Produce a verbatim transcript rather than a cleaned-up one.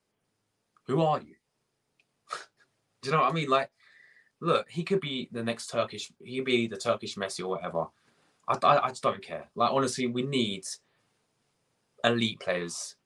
Who are you? Do you know what I mean? Like, look, he could be the next Turkish, he could be the Turkish Messi or whatever. I, I, I just don't care. Like, honestly, we need elite players